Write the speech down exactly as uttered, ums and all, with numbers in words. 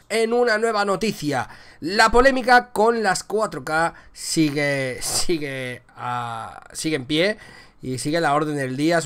En una nueva noticia, la polémica con las cuatro K sigue, sigue, uh, sigue en pie y sigue la orden del día.